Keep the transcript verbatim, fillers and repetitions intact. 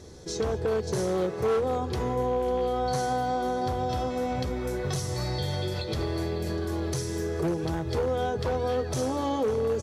cho cơ chờ của mùa kuma tua